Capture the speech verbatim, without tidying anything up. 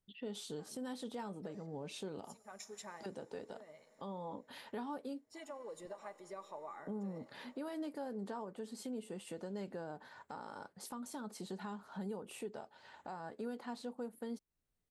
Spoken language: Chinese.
确实，现在是这样子的一个模式了。经常出差。对的，对的，对，嗯，然后因这种我觉得还比较好玩儿。嗯，对，因为那个你知道，我就是心理学学的那个呃方向，其实它很有趣的，呃，因为它是会分析。